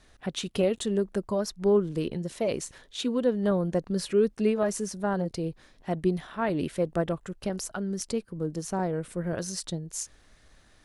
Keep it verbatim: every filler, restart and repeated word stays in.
Had she cared to look the cause boldly in the face, she would have known that Miss Ruth Levice's vanity had been highly fed by Doctor Kemp's unmistakable desire for her assistance.